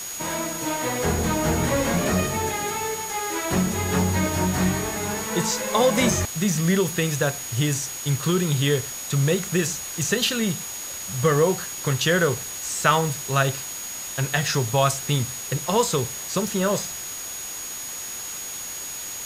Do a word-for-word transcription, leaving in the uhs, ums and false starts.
It's all these these little things that he's including here to make this essentially Baroque concerto sound like an actual boss theme. And also something else